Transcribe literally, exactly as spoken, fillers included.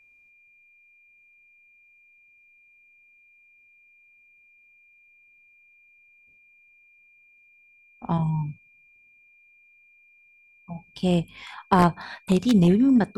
Ờ, ok. Ờ, thế thì nếu như mà